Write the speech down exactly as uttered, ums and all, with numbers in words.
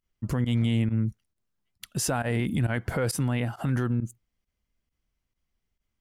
bringing in, say, you know, personally one hundred